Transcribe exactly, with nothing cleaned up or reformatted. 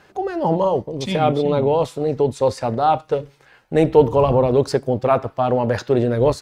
Como é normal, quando sim, você abre sim. um negócio, nem todo só se adapta, nem todo colaborador que você contrata para uma abertura de negócio